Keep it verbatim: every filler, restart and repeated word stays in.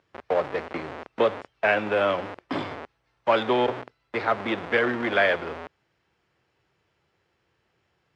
protective. But, and um, although they have been very reliable,